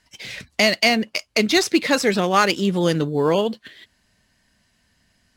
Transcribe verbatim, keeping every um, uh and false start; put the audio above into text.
And and and just because there's a lot of evil in the world,